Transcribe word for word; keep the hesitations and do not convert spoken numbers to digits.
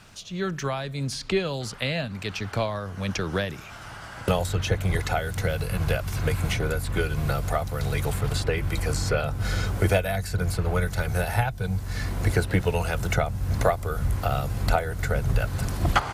your driving skills and get your car winter ready. And also checking your tire tread and depth, making sure that's good and uh, proper and legal for the state, because uh, we've had accidents in the wintertime that happen because people don't have the trop proper uh, tire tread and depth.